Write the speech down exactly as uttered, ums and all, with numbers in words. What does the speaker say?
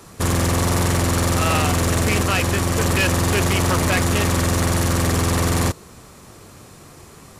Uh, it seems like this, this could be perfected.